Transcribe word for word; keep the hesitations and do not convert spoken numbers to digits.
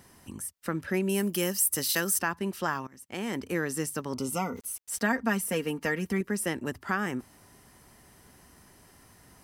From premium gifts to show-stopping flowers and irresistible desserts, start by saving thirty-three percent with Prime.